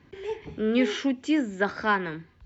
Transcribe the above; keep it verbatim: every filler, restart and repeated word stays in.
не шути с зоханом